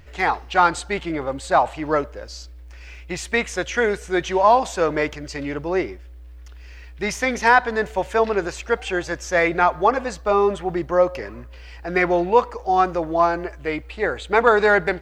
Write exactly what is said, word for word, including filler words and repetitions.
account. John, speaking of himself, he wrote this. He speaks the truth so that you also may continue to believe. These things happened in fulfillment of the scriptures that say, not one of his bones will be broken, and they will look on the one they pierced. Remember, there had been